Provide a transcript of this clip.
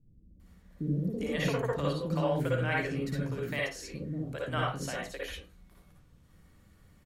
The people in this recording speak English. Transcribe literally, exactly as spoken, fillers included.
The initial proposal called for the magazine to include fantasy, but not science fiction.